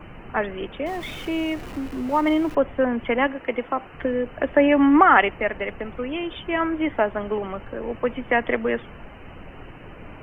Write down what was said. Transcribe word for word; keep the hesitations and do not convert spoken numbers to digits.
aș zice, și oamenii nu pot să înțeleagă că, de fapt, asta e o mare pierdere pentru ei și am zis azi în glumă că opoziția trebuie